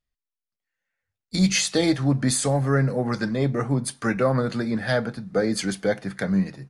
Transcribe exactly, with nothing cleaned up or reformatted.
Each state would be sovereign over the neighborhoods predominantly inhabited by its respective community.